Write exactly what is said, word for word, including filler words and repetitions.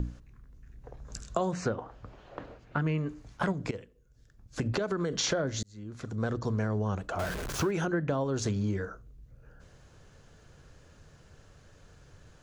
Also, I mean, I don't get it. The government charges you for the medical marijuana card, three hundred dollars a year.